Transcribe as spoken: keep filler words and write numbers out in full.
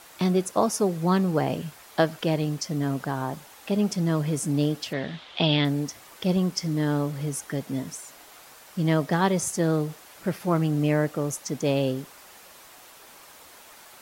And it's also one way of getting to know God, getting to know His nature and getting to know His goodness. You know, God is still performing miracles today.